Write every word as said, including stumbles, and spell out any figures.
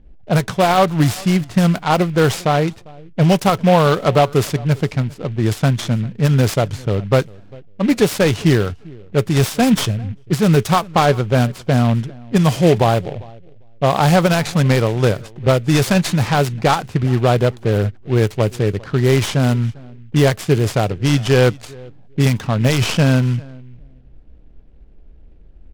and a cloud received him out of their sight. And we'll talk more about the significance of the ascension in this episode. But let me just say here that the ascension is in the top five events found in the whole Bible. Well, I haven't actually made a list, but the ascension has got to be right up there with, let's say, the creation, the Exodus out of Egypt, the incarnation,